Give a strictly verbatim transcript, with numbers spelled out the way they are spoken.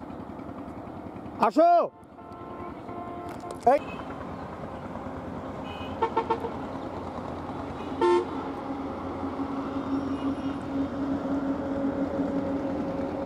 আসো এই